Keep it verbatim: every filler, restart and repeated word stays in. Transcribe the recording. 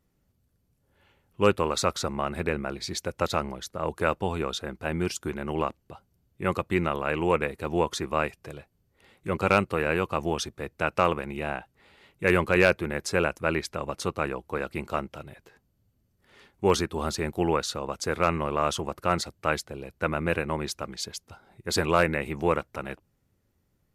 Loitolla Saksanmaan hedelmällisistä tasangoista aukeaa pohjoiseen päin myrskyinen ulappa, jonka pinnalla ei luode eikä vuoksi vaihtele, jonka rantoja joka vuosi peittää talven jää ja jonka jäätyneet selät välistä ovat sotajoukkojakin kantaneet. Vuosituhansien kuluessa ovat sen rannoilla asuvat kansat taistelleet tämän meren omistamisesta ja sen laineihin vuodattaneet